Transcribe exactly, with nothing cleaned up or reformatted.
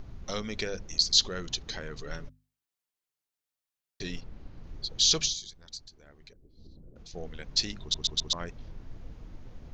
omega is the square root of k over m. T. So substituting that into there, we get the formula t equals I